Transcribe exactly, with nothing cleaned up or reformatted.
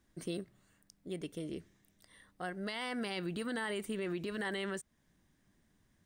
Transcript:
थी। ये देखिए जी, और मैं मैं वीडियो बना रही थी, मैं वीडियो बनाने में